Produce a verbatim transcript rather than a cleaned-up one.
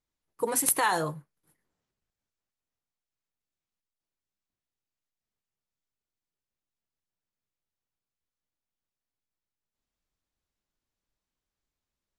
¿Cómo has estado?